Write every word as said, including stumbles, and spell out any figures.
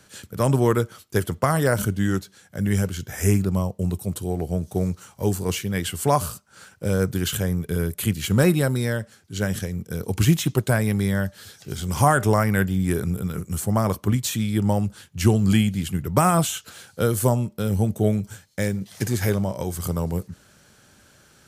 Met andere woorden, het heeft een paar jaar geduurd en nu hebben ze het helemaal onder controle. Hongkong, overal Chinese vlag. Uh, er is geen uh, kritische media meer. Er zijn geen uh, oppositiepartijen meer. Er is een hardliner, die, een, een, een voormalig politieman, John Lee, die is nu de baas uh, van uh, Hongkong. En het is helemaal overgenomen.